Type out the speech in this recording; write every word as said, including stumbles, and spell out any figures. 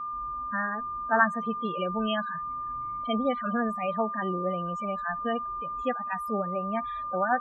หาตารางสถิติอะไรพวกนี้ค่ะแทนที่จะทำให้มันไซส์เท่ากันหรืออะไรอย่างงี้ใช่ไหมคะเพื่อเปรียบเทียบอัตราส่วนอะไรเงี้ยแต่ว่า